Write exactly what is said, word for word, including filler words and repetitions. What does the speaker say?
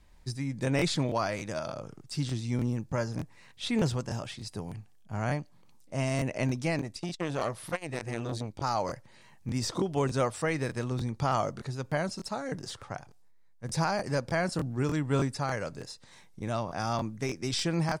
the, the nationwide uh, teachers union president. She knows what the hell she's doing. All right. And, and again, the teachers are afraid that they're losing power. The school boards are afraid that they're losing power because the parents are tired of this crap. They're tired. The parents are really, really tired of this. You know, um, they, they shouldn't have